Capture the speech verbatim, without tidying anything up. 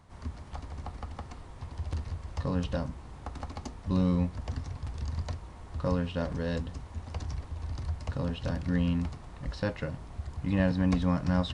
colors dot blue, colors dot red, colors dot green, et cetera. You can add as many as you want, and I'll